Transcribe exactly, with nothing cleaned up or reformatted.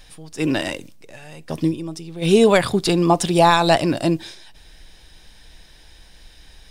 Bijvoorbeeld in, uh, ik had nu iemand die weer heel erg goed in materialen en... en